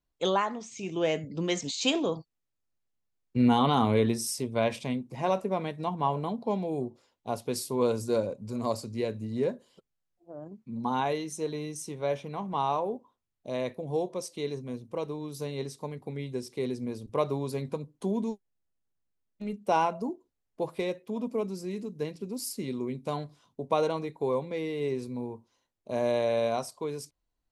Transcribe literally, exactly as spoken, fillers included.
Lá no Silo é do mesmo estilo? Não, não, eles se vestem relativamente normal, não como as pessoas da- do nosso dia a dia, Uhum. mas eles se vestem normal, é, com roupas que eles mesmos produzem, eles comem comidas que eles mesmos produzem, então tudo limitado, porque é tudo produzido dentro do silo. Então, o padrão de cor é o mesmo, é, as coisas.